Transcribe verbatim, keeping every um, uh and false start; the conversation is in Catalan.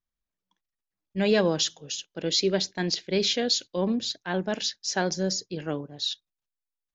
No hi ha boscos, però sí bastants freixes, oms, àlbers, salzes i roures.